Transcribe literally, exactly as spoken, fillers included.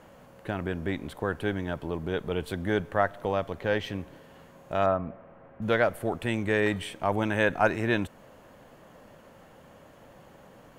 kind of been beating square tubing up a little bit, but it's a good practical application. Um, I got fourteen gauge. I went ahead, I, he didn't